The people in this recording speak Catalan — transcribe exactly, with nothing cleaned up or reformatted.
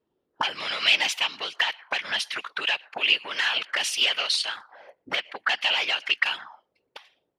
El monument està envoltat per una estructura poligonal que s'hi adossa, d'època talaiòtica.